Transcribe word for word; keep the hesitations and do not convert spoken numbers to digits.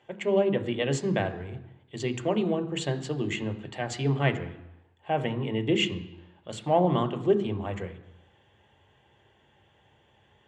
Electrolyte of the Edison battery is a twenty-one percent solution of potassium hydrate, having, in addition, a small amount of lithium hydrate.